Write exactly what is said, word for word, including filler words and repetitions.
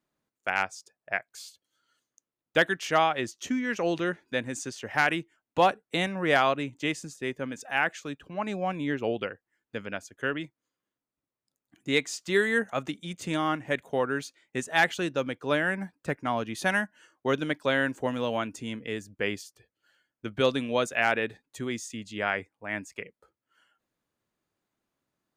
Fast X. Deckard Shaw is two years older than his sister Hattie, but in reality, Jason Statham is actually twenty-one years older than Vanessa Kirby. The exterior of the Eton headquarters is actually the McLaren Technology Center, where the McLaren Formula One team is based. The building was added to a C G I landscape.